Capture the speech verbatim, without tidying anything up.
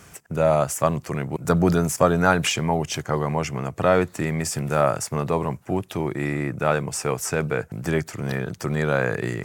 da stvarno turnir da bude stvari najljepše moguće kako ga možemo napraviti i mislim da smo na dobrom putu i dajemo sve od sebe. Direktor turnira je i